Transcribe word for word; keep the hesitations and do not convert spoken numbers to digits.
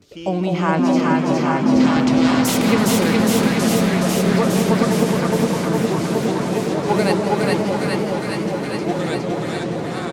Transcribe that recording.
He only had had had We're gonna we're gonna we're gonna we're gonna